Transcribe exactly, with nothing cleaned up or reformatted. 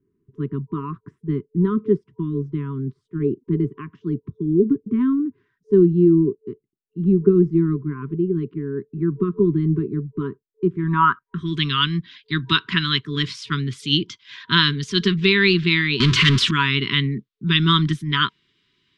it's like a box that not just falls down straight, but is actually pulled down. So you you go zero gravity, like you're you're buckled in, but your butt, if you're not holding on, your butt kind of like lifts from the seat. Um, so it's a very, very intense ride. And my mom does not